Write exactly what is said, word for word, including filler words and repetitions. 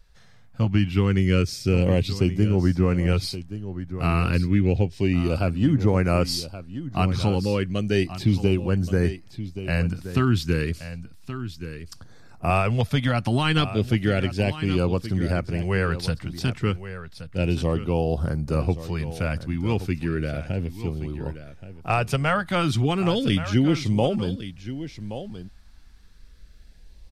He'll be joining us, uh, or I should say, Ding will be joining us, uh, and we will hopefully uh, have you join us on Chol Hamoed Monday, Tuesday, Wednesday, and Thursday. And Thursday. Uh, and we'll figure out the lineup. Uh, we'll figure out exactly uh, what's going to be happening where, et cetera, et cetera. That is our goal, and uh, hopefully, in fact, we will figure it out. I have a feeling we will. Uh, it's America's one and only Jewish moment.